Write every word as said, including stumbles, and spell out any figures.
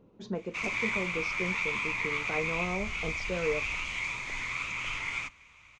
make a technical distinction between binaural and stereo.